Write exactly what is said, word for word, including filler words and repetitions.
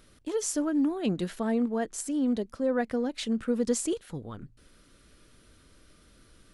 It is so annoying to find what seemed a clear recollection prove a deceitful one.